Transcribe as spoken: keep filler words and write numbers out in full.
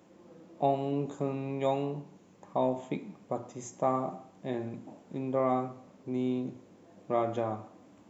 Ong Keng Yong Taufik Batisah and Indranee Rajah